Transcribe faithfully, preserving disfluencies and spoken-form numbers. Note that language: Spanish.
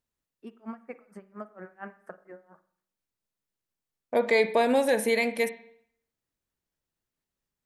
y cómo es que conseguimos volver a nuestra ciudad. Ok, podemos decir en qué